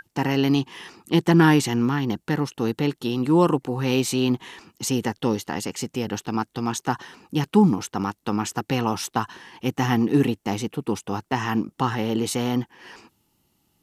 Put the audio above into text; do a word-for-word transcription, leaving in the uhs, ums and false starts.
tyttärelleni, että naisen maine perustui pelkkiin juorupuheisiin siitä toistaiseksi tiedostamattomasta ja tunnustamattomasta pelosta, että hän yrittäisi tutustua tähän paheelliseen,